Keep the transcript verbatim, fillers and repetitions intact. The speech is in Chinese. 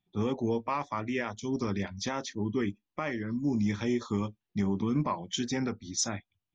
德国巴伐利亚州的两家球队拜仁慕尼黑和纽伦堡之间的比赛。